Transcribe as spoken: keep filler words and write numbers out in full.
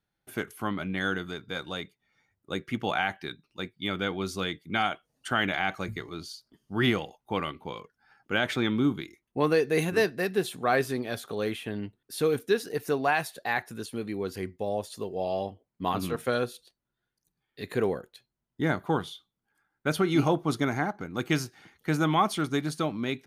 fit from a narrative that, that like, like people acted like, you know, that was like not trying to act like it was real, quote unquote, but actually a movie. Well, they, they had they had this rising escalation. So if this if the last act of this movie was a balls to the wall monster mm-hmm. fest, it could have worked. Yeah, of course. That's what you hope was going to happen. Like, because because the monsters, they just don't make